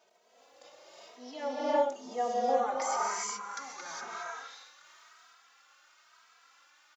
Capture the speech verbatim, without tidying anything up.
Я мод, я Макс.